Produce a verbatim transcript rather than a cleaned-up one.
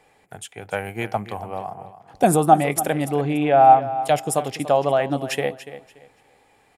Počkej, tak je tam toho veľa. Ten zoznam je extrémne dlhý a ťažko sa to číta, oveľa jednoduchšie.